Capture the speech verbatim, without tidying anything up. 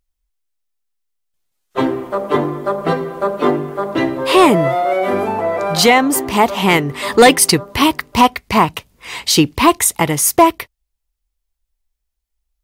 Hen. Jem's pet hen likes to peck, peck, peck. She pecks at a speck